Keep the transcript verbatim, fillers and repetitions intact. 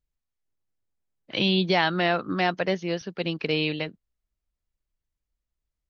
Y ya me, ha- me ha parecido súper increíble.